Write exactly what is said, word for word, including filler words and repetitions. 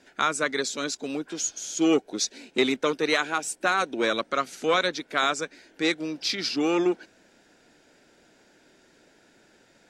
as agressões com muitos socos. Ele então teria arrastado ela para fora de casa, pego um tijolo